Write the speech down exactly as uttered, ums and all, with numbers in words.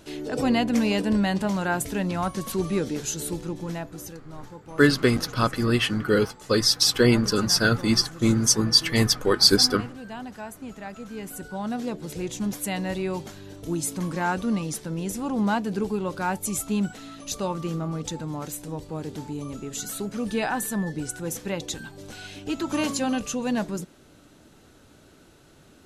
Tako je nedavno jedan mentalno rastrojeni otac ubio bivšu suprugu neposredno po... Brisbane's population growth placed strains on southeast Queensland's transport system. Dana kasnije tragedija se ponavlja po sličnom scenariju u istom gradu, na istom izvoru, mada drugoj lokaciji, s tim što ovdje imamo i čedomorstvo pored ubijanja bivše supruge, a samoubistvo je sprečeno. I tu kreće ona čuvena poznanja.